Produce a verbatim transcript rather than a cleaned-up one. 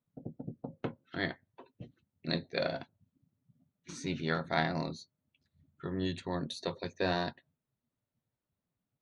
Right. Like the C V R files from uTorrent, stuff like that.